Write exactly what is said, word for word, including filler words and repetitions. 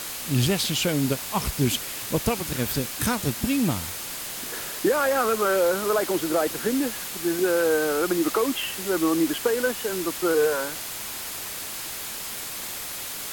zesenzeventig acht dus. Wat dat betreft uh, gaat het prima. Ja, ja, we, hebben, we lijken onze draai te vinden. Dus, uh, we hebben een nieuwe coach, we hebben wat nieuwe spelers en dat... Uh,